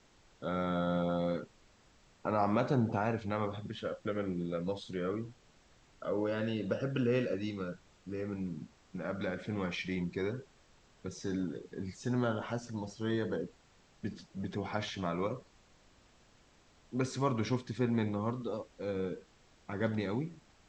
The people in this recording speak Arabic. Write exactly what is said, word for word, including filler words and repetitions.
آه انا عامه انت عارف ان انا ما بحبش الافلام المصري قوي، او يعني بحب اللي هي القديمه، اللي هي من من قبل ألفين وعشرين كده. بس ال- السينما انا حاسس المصريه بقت بت- بتوحش مع الوقت. بس برضو شفت فيلم النهارده آه عجبني قوي.